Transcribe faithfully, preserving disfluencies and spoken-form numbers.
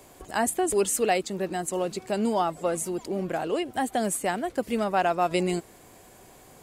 Astăzi, ursul aici în grădina zoologică nu a văzut umbra lui. Asta înseamnă că primăvara va veni.